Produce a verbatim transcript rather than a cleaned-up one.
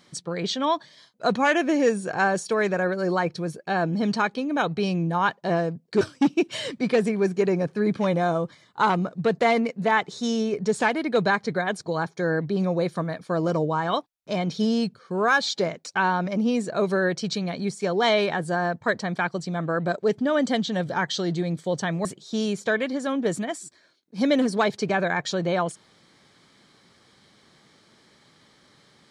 inspirational. A part of his uh, story that I really liked was um, him talking about being not a goalie because he was getting a three point oh. Um, but then that he decided to go back to grad school after being away from it for a little while. And he crushed it. Um, and he's over teaching at U C L A as a part-time faculty member, but with no intention of actually doing full-time work. He started his own business. Him and his wife together, actually, they all